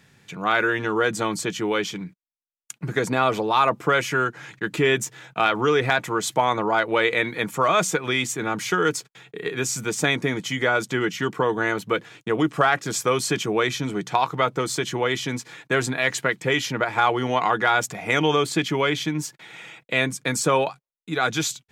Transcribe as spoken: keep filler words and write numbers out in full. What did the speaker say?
Ryder, in your red zone situation, because now there's a lot of pressure. Your kids uh, really had to respond the right way. And and for us at least, and I'm sure it's this is the same thing that you guys do at your programs, but you know, we practice those situations. We talk about those situations. There's an expectation about how we want our guys to handle those situations. And and so, you know, I just